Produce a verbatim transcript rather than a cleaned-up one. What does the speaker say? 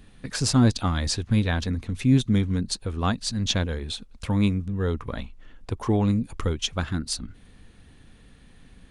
Exercised eyes had made out in the confused movements of lights and shadows thronging the roadway the crawling approach of a hansom.